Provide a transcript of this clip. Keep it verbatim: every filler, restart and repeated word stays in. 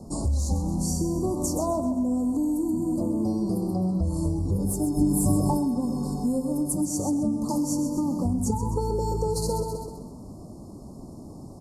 相拥叹息，不管交错面对生